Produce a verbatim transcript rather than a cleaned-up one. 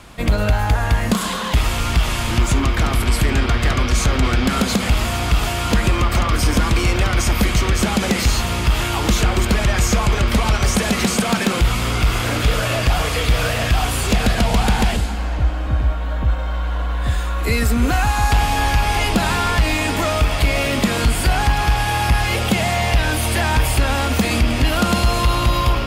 Losing my confidence, feeling like I don't deserve no acknowledgement. Breaking my promises, I'm being honest, our future is ominous. I wish I was better at solving a problem instead of just starting them. I'm giving it all, you're giving it all, giving it away. Is my